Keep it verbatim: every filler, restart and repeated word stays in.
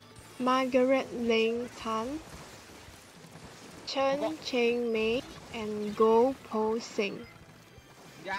Margaret Leng Tan, Chen Cheng Mei, and Goh Po Seng.